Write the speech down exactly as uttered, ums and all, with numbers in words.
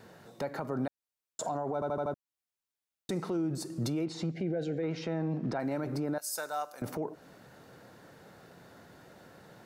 that cover networks on our web. This includes D H C P reservation, dynamic D N S setup, and for